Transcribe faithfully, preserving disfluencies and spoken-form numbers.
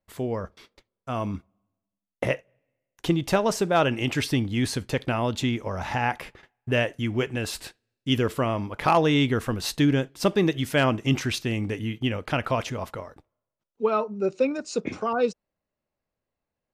for. Um, can you tell us about an interesting use of technology or a hack that you witnessed either from a colleague or from a student, something that you found interesting that you, you know, kind of caught you off guard? Well, the thing that surprised